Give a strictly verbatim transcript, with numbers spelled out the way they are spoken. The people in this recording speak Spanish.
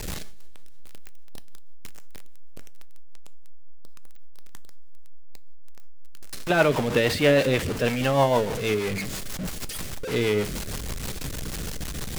Claro, como te decía, eh, terminó eh, eh,